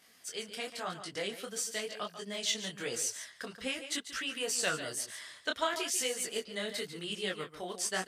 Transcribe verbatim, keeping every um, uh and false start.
In Cape Town today for the State of the Nation address. Compared to previous SONAs, the party says it noted media reports that